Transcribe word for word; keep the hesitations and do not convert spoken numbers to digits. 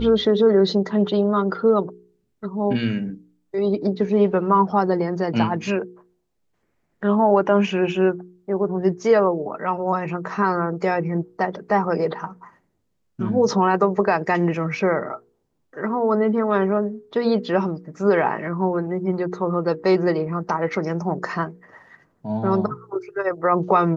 就是学校流行看知音漫课嘛，然后嗯有一就是一本漫画的连载杂嗯志，然后我当时是有个同学借了我，然后我晚上看了，第二天带带回给他，然后我嗯从来都不敢干这种事儿，然后我那天晚上就一直很不自然，然后我那天就偷偷在被子里，然后打着手电筒看，然后当哦。时我实在也不知道关